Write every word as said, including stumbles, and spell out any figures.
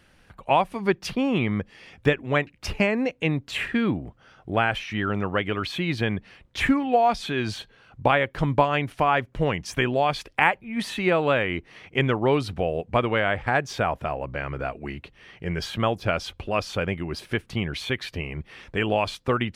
off of a team that went ten and two last year in the regular season, two losses by a combined five points. They lost at U C L A in the Rose Bowl. By the way, I had South Alabama that week in the smell test, plus I think it was fifteen or sixteen. They lost thirty